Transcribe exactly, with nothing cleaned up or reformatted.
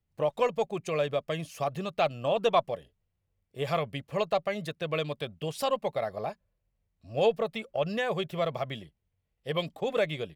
ପ୍ରକଳ୍ପକୁ ଚଳାଇବା ପାଇଁ ସ୍ୱାଧୀନତା ନଦେବା ପରେ, ଏହାର ବିଫଳତା ପାଇଁ ଯେତେବେଳେ ମୋତେ ଦୋଷାରୋପ କରାଗଲା, ମୋ ପ୍ରତି ଅନ୍ୟାୟ ହୋଇଥିବାର ଭାବିଲି ଏବଂ ଖୁବ୍ ରାଗିଗଲି।